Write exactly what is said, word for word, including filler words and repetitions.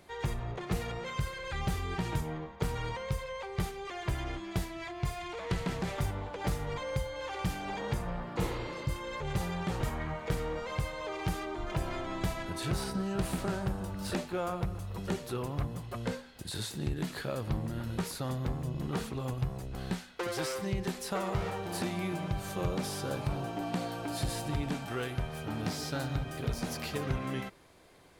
Just need a friend to guard the door. I just need a cover when it's on the floor. I just need to talk to you for a second. I just need a break from the sun, cause it's killing me.